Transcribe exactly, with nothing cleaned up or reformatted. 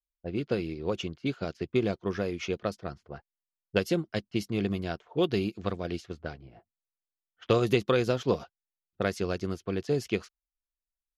Авито и очень тихо оцепили окружающее пространство. Затем оттеснили меня от входа и ворвались в здание. «Что здесь произошло?» — спросил один из полицейских,